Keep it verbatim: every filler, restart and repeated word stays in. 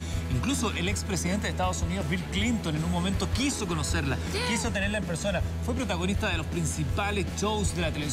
Incluso el expresidente de Estados Unidos, Bill Clinton, en un momento quiso conocerla, quiso tenerla en persona. Fue protagonista de los principales shows de la televisión.